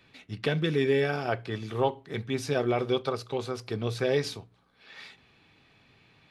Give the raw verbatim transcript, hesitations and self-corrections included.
y cambie la idea a que el rock empiece a hablar de otras cosas que no sea eso.